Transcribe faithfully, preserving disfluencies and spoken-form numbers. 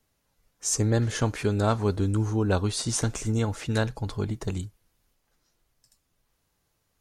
Ces mêmes championnats voient de nouveau la Russie s'incliner en finale contre l'Italie.